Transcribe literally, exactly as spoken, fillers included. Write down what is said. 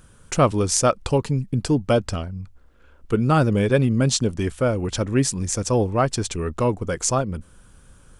Travellers sat talking until bedtime, but neither made any mention of the affair which had recently set all Righteous to agog with excitement.